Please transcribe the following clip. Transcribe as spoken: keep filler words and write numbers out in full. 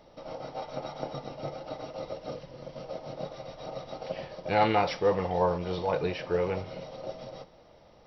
And I'm not scrubbing hard, I'm just lightly scrubbing.